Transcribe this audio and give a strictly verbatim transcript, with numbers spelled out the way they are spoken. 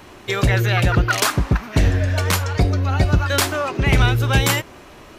वो कैसे आएगा बताओ। दोस्तों अपने हिमांशु भाई हैं।